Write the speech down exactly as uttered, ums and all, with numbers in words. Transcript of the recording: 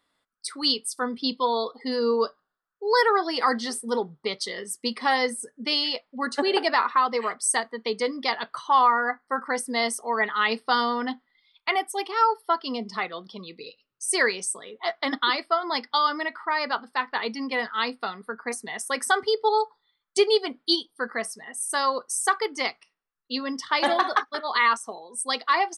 tweets from people who literally are just little bitches because they were tweeting about how they were upset that they didn't get a car for Christmas or an iPhone. And it's like, how fucking entitled can you be? Seriously. An iPhone? Like, oh, I'm going to cry about the fact that I didn't get an iPhone for Christmas. Like, some people didn't even eat for Christmas. So suck a dick, you entitled little assholes. Like, I have